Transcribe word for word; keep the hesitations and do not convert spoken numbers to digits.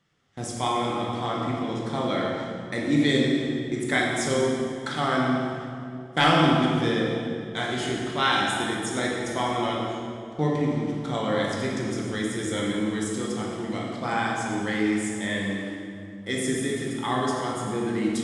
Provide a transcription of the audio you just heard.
has fallen upon people of color, and even it's gotten so confounded with the uh, issue of class that it's like it's fallen on poor people of color as victims of racism, and we're still talking about class and race, and it's as if it's our responsibility to